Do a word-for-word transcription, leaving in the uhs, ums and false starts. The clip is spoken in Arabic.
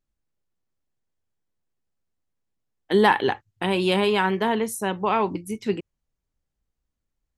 لا لا، هي هي عندها لسه بقع وبتزيد في